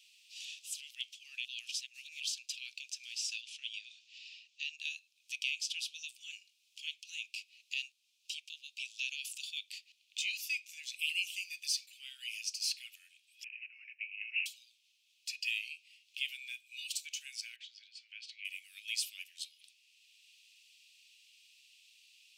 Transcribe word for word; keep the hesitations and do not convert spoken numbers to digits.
Through reported orders, I'm Rongerson talking to myself for you. And, uh, the gangsters will have won, point blank, and people will be let off the hook. Do you think there's anything that this inquiry has discovered that is going to be useful today, given that most of the transactions it is investigating are at least five years old?